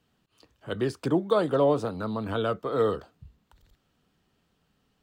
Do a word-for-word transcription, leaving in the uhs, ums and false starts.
Har bist grugga i glasen när man häller upp öl.